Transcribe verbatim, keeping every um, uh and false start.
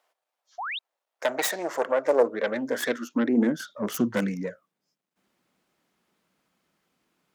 També s'han informat de l'albirament de serps marines al sud de l'illa.